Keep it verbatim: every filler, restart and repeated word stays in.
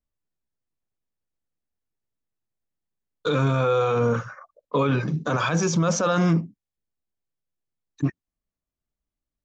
أه قول لي، انا حاسس مثلا